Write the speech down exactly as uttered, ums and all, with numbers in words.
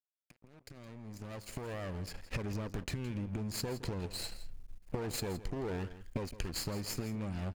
Time these last four hours had his opportunity been so close, or so poor, as precisely now,